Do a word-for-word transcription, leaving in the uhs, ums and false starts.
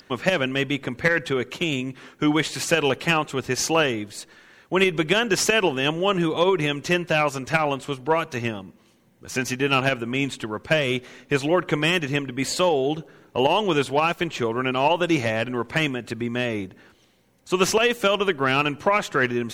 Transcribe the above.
of heaven may be compared to a king who wished to settle accounts with his slaves. When he had begun to settle them, one who owed him ten thousand talents was brought to him. But since he did not have the means to repay, his Lord commanded him to be sold, along with his wife and children and all that he had, in repayment to be made. So the slave fell to the ground and prostrated